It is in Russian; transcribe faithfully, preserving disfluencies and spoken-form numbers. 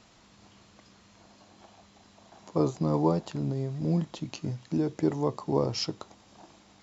познавательные мультики для первоклашек